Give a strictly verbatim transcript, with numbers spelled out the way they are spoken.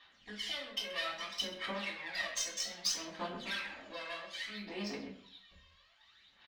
The film came out after Prodigal had set himself on fire, well, three days ago.